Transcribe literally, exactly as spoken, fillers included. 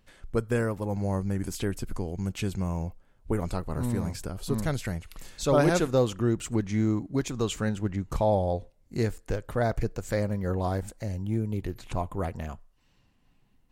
but they're a little more of maybe the stereotypical machismo. We don't talk about our mm. feeling stuff, so mm. it's kind of strange. So, but which have, of those groups would you? Which of those friends would you call if the crap hit the fan in your life and you needed to talk right now?